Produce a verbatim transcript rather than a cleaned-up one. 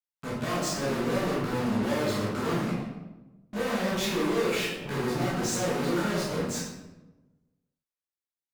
The past had never gone the laws of Gurney. Nor had she a wish that was not the same as her husband's.